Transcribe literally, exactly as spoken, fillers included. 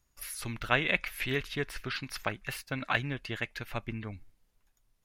Zum Dreieck fehlt hier zwischen zwei Ästen eine direkte Verbindung.